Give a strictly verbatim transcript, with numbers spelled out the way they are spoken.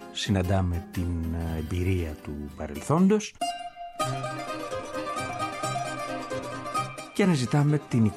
συναντάμε την εμπειρία του παρελθόντος και αναζητάμε την